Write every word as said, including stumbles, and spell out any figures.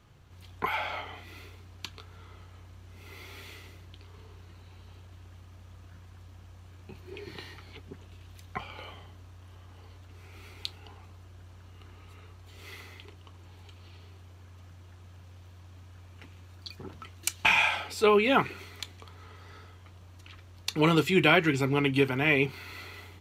So yeah, one of the few diet drinks I'm going to give an A.